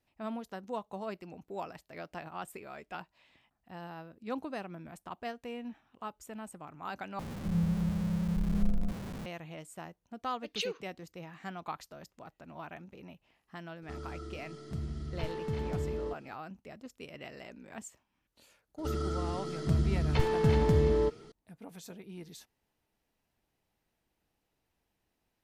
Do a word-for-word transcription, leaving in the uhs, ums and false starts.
Ja mä muistan, että Vuokko hoiti mun puolesta jotain asioita. Öö, jonkun verran me myös tapeltiin lapsena, se varmaan aika no perheessä. Et, no Talvikki sitten tietysti, hän on kaksitoista vuotta nuorempi, niin hän oli meidän kaikkien lellikki jo silloin ja on tietysti edelleen myös. Kuusi kuvaa ohjelman vieraana tänään ja professori Iiris